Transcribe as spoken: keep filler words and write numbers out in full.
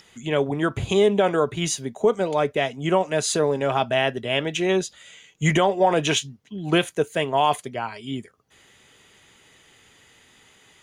You know, when you're pinned under a piece of equipment like that and you don't necessarily know how bad the damage is, you don't want to just lift the thing off the guy either.